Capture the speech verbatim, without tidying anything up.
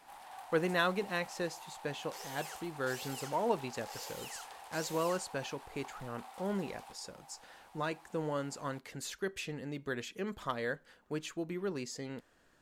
where they now get access to special ad-free versions of all of these episodes, as well as special Patreon-only episodes, like the ones on conscription in the British Empire, which we'll be releasing